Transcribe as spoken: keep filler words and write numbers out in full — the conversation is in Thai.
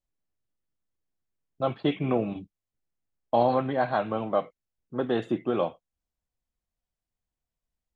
น้ำพริกหนุ่มอ๋อมันมีอาหารเมืองแบบไม่เบสิกด้วยเหรอ